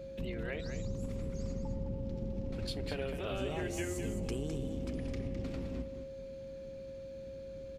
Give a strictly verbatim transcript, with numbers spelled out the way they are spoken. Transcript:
You right? right? Like some kind of uh, yes, you're new. Indeed.